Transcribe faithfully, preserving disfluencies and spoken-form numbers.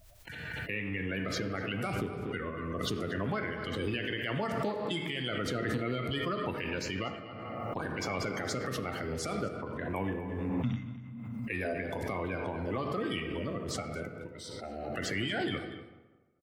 en, en la invasión de Calentazo, pero resulta que no muere. Entonces ella cree que ha muerto y que en la versión original de la película, pues ella se iba, pues empezaba a acercarse al personaje de Sander, porque a novio ella había cortado ya con el otro y bueno, Sander pues la perseguía y lo